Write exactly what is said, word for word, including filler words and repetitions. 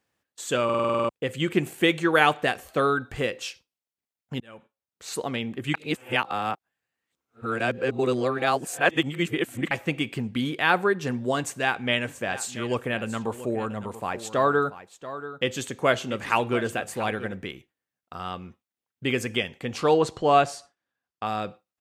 So if you can figure out that third pitch, you know, I mean, if you can, uh, heard I'm able to learn out, I think you can, I think it can be average. And once that manifests, you're looking at a number four, number five starter. It's just a question of how good is that slider going to be? Um, because again, control is plus. Uh,